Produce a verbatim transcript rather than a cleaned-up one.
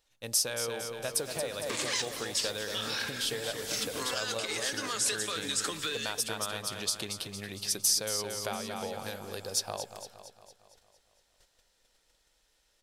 And so, so that's okay, like we can pull for each other and we can share that with each other. So I love that you're encouraging the masterminds or just getting community because it's so valuable and it really does help.